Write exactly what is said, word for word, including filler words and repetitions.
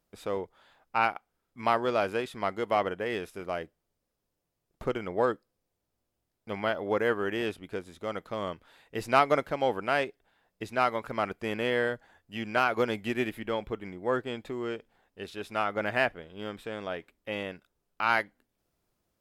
So I my realization, my good vibe of the day is to like put in the work, no matter whatever it is, because it's gonna come. It's not gonna come overnight. It's not gonna come out of thin air. You're not gonna get it if you don't put any work into it. It's just not gonna happen. You know what I'm saying? Like, and I